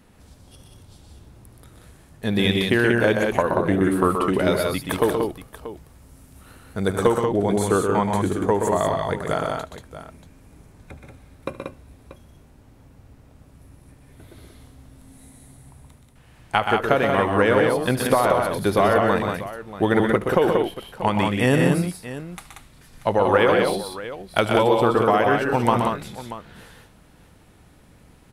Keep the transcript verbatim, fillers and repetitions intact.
And the interior edge part will be referred to as the cope. And the cope will insert onto the profile like that. After cutting our rails and stiles to desired length, we're going to put cope on the ends of our rails as well as our dividers or munons.